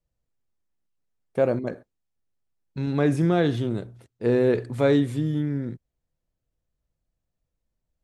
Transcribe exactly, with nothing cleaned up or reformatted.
Cara, mas, mas imagina, é, vai vir.